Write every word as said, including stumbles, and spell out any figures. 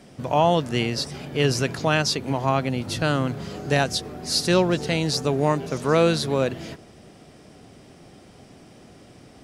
All of these is the classic mahogany tone that still retains the warmth of rosewood,